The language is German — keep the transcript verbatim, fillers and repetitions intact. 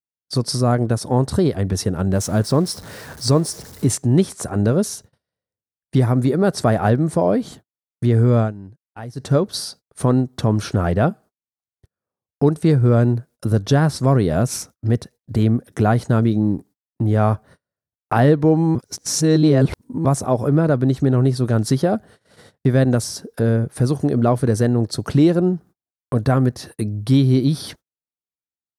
sozusagen das Entree ein bisschen anders als sonst. Sonst ist nichts anderes. Wir haben wie immer zwei Alben für euch. Wir hören Isotopes von Tom Schneider und wir hören The Jazz Warriors mit dem gleichnamigen, ja, Album, was auch immer, da bin ich mir noch nicht so ganz sicher. Wir werden das äh, versuchen im Laufe der Sendung zu klären und damit gehe ich